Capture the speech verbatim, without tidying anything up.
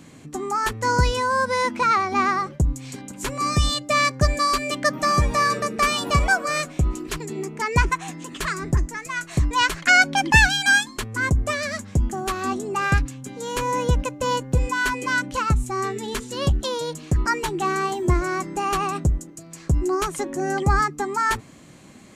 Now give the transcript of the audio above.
友と呼ぶからうつむいたこの猫とんどん叩いたのはなかなかなかなか目開けたいないまた怖いな夕焼けててなきゃ寂しいお願い待ってもうすぐもっともっと